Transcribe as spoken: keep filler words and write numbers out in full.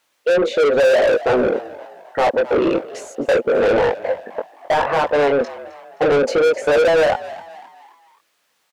inches away from probably breaking my neck. That happened, and then two weeks later,